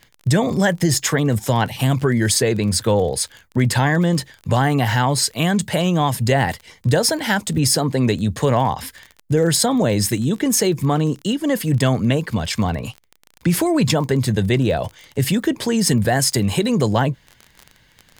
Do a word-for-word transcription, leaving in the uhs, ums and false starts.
Don't let this train of thought hamper your savings goals. Retirement, buying a house, and paying off debt doesn't have to be something that you put off. There are some ways that you can save money even if you don't make much money. Before we jump into the video, if you could please invest in hitting the like